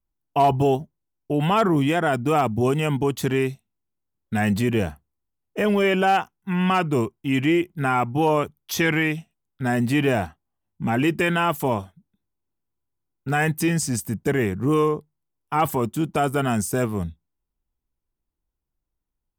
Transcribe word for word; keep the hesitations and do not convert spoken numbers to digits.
Ọ bụ Umaru Yar'Adua bụ onye mbụ chịrị Naịjirịa? Enweela mmadụ iri na abụọ chịrị Naịjirịa malite n'afọ nineteen sixty-three ruo afọ two thousand seven.